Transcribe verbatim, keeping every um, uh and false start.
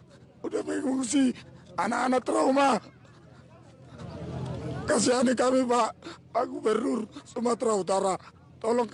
Udah mengungsi, anak-anak trauma. Kasihani kami Pak, Pak Gubernur Sumatera Utara, tolong